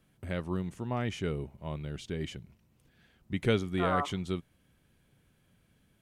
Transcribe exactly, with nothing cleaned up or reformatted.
have room for my show on their station because of the uh, actions of